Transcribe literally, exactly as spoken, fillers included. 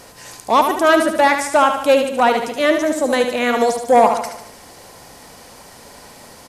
Oftentimes, a backstop gate right at the entrance will make animals balk.